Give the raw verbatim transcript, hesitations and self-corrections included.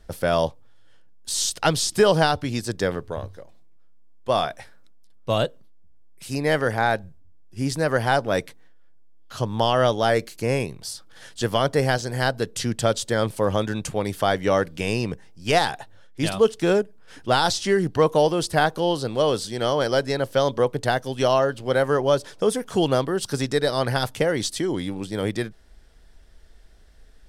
N F L. I'm still happy he's a Denver Bronco, but but he never had he's never had like Kamara like games. Javonte hasn't had the two touchdown for one hundred twenty-five yard game yet. He's yeah. looked good. Last year, he broke all those tackles and what was, you know, and led the N F L in broken tackle yards, whatever it was. Those are cool numbers because he did it on half carries too. He was, you know, he did it.